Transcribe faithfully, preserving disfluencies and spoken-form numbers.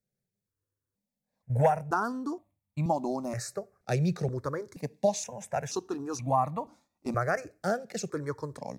guardando in modo onesto ai micromutamenti che possono stare sotto il mio sguardo e magari anche sotto il mio controllo.